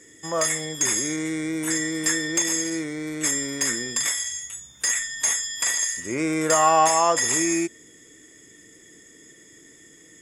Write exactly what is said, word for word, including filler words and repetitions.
मनिधि धीराधीर